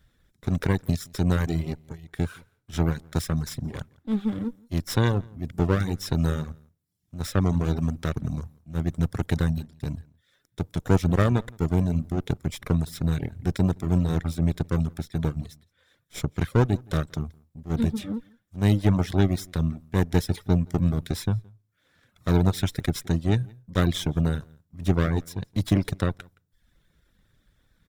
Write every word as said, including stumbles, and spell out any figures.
конкретні сценарії, по яких живе та сама сім'я. Uh-huh. І це відбувається на, на самому елементарному, навіть на прокиданні дитини. Тобто кожен ранок повинен бути по чіткому сценарію. Дитина повинна розуміти певну послідовність. Що приходить тато, будить, uh-huh. в неї є можливість там п'ять-десять хвилин помнутися, але вона все ж таки встає, далі вона вдівається, і тільки так.